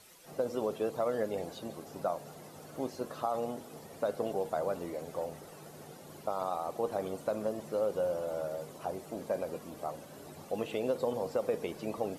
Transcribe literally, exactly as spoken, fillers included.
但是我觉得台湾人民很清楚知道，富士康在中国百万的员工，那郭台铭三分之二的财富在那个地方。我们选一个总统是要被北京控